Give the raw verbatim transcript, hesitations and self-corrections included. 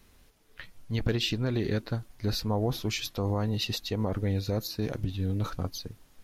Не причина ли это для самого существования системы Организации Объединенных Наций?